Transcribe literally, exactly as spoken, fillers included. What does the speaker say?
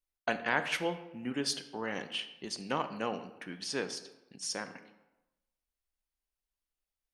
An actual nudist ranch is not known to exist in Samak.